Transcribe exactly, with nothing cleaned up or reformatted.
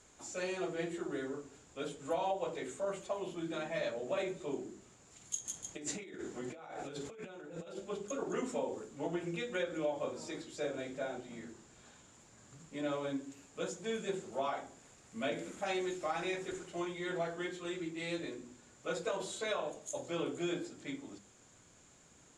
saying of Venture River, let's draw what they first told us we was going to have, a wave pool. It's here. We got it. Let's put it under. Let's, let's put a roof over it where we can get revenue off of it six or seven, eight times a year. You know, and let's do this right. Make the payment, finance it for twenty years like Rich Levy did, and let's don't sell a bill of goods to people.